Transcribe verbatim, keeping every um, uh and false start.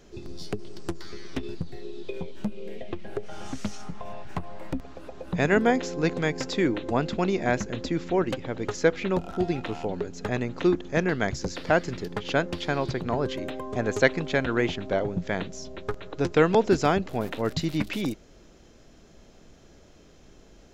Enermax LiqMax two one twenty S and two forty have exceptional cooling performance and include Enermax's patented shunt channel technology and the second generation Batwing fans. The Thermal Design Point, or T D P,